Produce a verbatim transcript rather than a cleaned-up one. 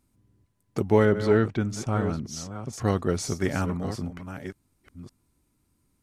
The boy observed in silence the progress of the animals and